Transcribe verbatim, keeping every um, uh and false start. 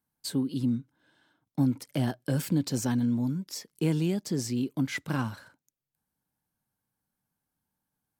zu ihm, und er öffnete seinen Mund, er lehrte sie und sprach: